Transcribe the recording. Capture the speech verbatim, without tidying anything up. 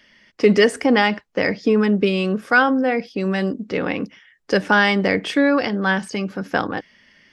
to disconnect their human being from their human doing, to find their true and lasting fulfillment.